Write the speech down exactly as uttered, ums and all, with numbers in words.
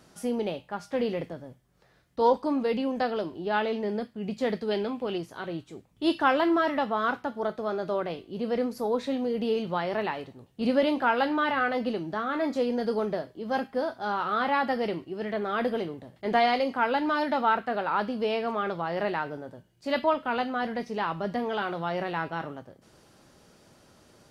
അസീമിനെ കസ്റ്റഡിയിലെടുത്തത്. തോക്കും വെടിയുണ്ടകളും ഇയാളിൽ നിന്ന് പിടിച്ചെടുത്തുവെന്നും പോലീസ് അറിയിച്ചു. ഈ കള്ളന്മാരുടെ വാർത്ത പുറത്തു വന്നതോടെ ഇരുവരും സോഷ്യൽ മീഡിയയിൽ വൈറലായിരുന്നു. ഇരുവരും കള്ളന്മാരാണെങ്കിലും ദാനം ചെയ്യുന്നത് കൊണ്ട് ഇവർക്ക് ആരാധകരും ഇവരുടെ നാടുകളിലുണ്ട്. എന്തായാലും കള്ളന്മാരുടെ വാർത്തകൾ അതിവേഗമാണ് വൈറലാകുന്നത്. ചിലപ്പോൾ കള്ളന്മാരുടെ ചില അബദ്ധങ്ങളാണ് വൈറലാകാറുള്ളത്.